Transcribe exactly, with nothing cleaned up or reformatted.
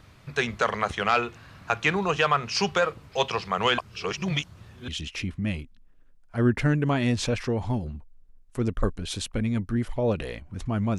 internacional, a quien unos llaman Super, otros Manuel. Sois Dumbi. This is Chief Mate. I returned to my ancestral home for the purpose of spending a brief holiday with my mother.